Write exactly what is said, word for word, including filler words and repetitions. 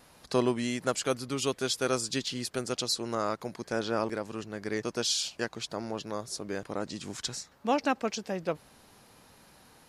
Kto lubi, na przykład dużo też teraz dzieci spędza czasu na komputerze albo gra w różne gry, to też jakoś tam można sobie poradzić wówczas. Można poczytać do